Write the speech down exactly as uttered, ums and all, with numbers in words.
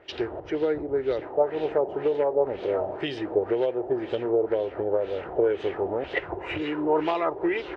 Ceva ilegal. Dacă nu face dovada, nu prea. Fizică, dovadă fizică, nu verbal, prin radar. Trebuie să făcut, nu? Și normal ar fi?